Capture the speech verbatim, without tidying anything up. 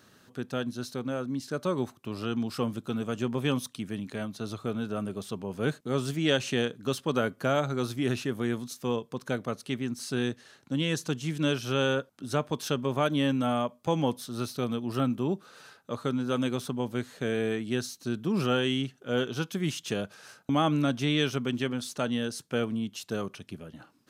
pytań ze strony administratorów, którzy muszą wykonywać obowiązki wynikające z ochrony danych osobowych. Rozwija się gospodarka, rozwija się województwo podkarpackie, więc no nie jest to dziwne, że zapotrzebowanie na pomoc ze strony Urzędu Ochrony Danych Osobowych jest duże i rzeczywiście mam nadzieję, że będziemy w stanie spełnić te oczekiwania.